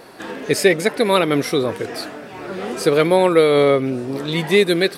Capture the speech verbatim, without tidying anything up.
Et c'est exactement la même chose en fait. C'est vraiment l'idée de mettre